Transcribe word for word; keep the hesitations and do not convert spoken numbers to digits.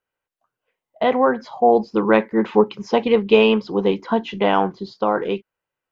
Edwards holds the record for consecutive games with a touchdown to start a career.